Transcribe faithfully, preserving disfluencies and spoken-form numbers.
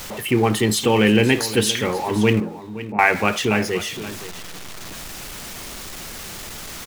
if you want to install a Linux distro on Windows via virtualization.